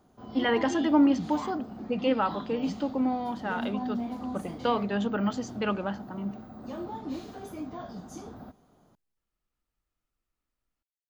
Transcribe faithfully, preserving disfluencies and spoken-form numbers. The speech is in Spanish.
¿Y la de Cásate con mi esposo, de qué va? Porque he visto como, o sea, he visto por TikTok y todo eso, pero no sé de lo que va exactamente.